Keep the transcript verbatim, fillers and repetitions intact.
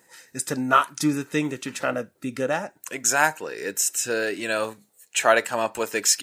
is to not do the thing that you're trying to be good at. Exactly. It's to, you know, try to come up with excuses.